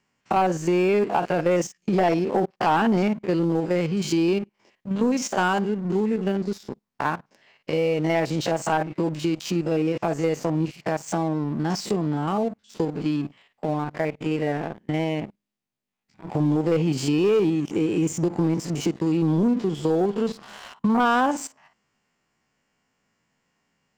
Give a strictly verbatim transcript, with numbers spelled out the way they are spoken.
fazer através, e aí optar, né, pelo novo R G no estado do Rio Grande do Sul, tá? É, né, a gente já sabe que o objetivo aí é fazer essa unificação nacional sobre, com a carteira, né, com o novo R G, e, e esse documento substitui muitos outros, mas